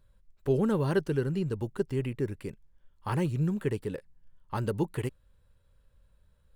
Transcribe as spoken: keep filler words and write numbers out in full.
போன வாரத்துல இருந்து இந்த புக்க தேடிட்டு இருக்கேன், ஆனா இன்னும் கிடைக்கல. அந்த புக் கிடை